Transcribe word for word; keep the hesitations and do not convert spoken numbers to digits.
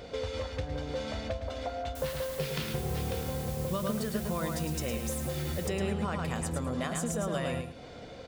Welcome to the Quarantine Tapes, a daily podcast from Onassis, L A,